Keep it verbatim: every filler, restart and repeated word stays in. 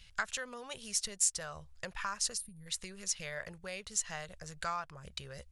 After a moment he stood still, and passed his fingers through his hair and waved his head as a god might do it.